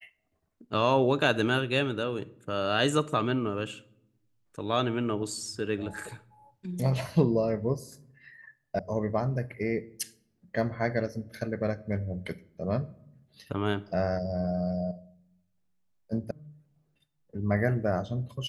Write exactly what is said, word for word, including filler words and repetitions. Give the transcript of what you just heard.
اه وجع دماغ جامد اوي، فعايز اطلع منه يا باشا. طلعني منه، بص رجلك. والله بص، هو بيبقى عندك ايه، كام حاجة لازم تخلي بالك منهم كده، تمام. تمام. آه انت المجال ده عشان تخش